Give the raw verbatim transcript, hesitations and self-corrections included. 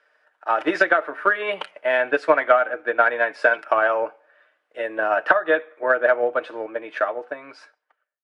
Uh, these I got for free, and this one I got at the ninety-nine cent aisle in uh, Target, where they have a whole bunch of little mini travel things.